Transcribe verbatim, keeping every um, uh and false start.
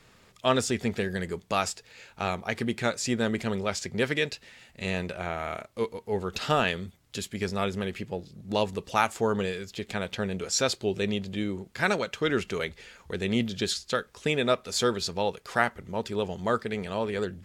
honestly think they're going to go bust. Um, I could be, see them becoming less significant and uh, o- over time, just because not as many people love the platform and it's just kind of turned into a cesspool. They need to do kind of what Twitter's doing, where they need to just start cleaning up the surface of all the crap and multi-level marketing and all the other